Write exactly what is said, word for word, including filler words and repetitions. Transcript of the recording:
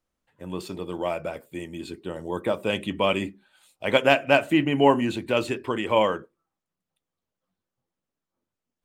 and listen to the Ryback theme music during workout. Thank you, buddy. I got that. That Feed Me More music does hit pretty hard.